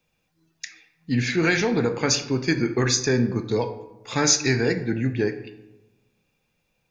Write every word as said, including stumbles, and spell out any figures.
Il fut régent de la principauté de Holstein-Gottorp, prince-évêque de Lübeck.